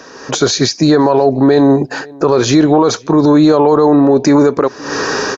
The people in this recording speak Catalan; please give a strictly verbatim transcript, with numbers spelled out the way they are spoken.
Assistíem a l'augment de les gírgoles produïa alhora un motiu de preocupació.